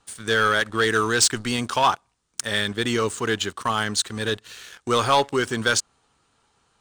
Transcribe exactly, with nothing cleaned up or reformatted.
they're at greater risk of being caught. And video footage of crimes committed will help with investigating